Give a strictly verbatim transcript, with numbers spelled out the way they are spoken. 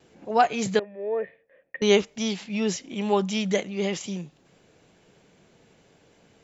What is the most creative use emoji that you have seen?